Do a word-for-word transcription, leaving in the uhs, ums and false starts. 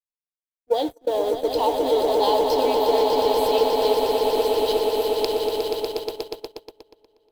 Once known, the topic is allowed to refer to the same place.